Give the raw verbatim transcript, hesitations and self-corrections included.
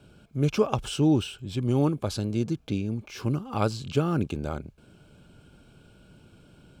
مےٚ چھ افسوس ز میون پسندیدٕ ٹیم چھنہٕ از جان گنٛدان۔